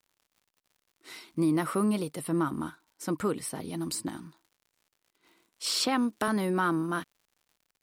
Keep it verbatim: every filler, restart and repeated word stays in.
Nina sjunger lite för mamma som pulsar genom snön. Kämpa nu mamma,